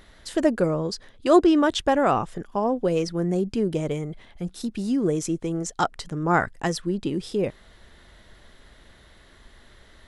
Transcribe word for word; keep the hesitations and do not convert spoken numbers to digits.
As for the girls, you'll be much better off in all ways when they do get in and keep you lazy things up to the mark, as we do here.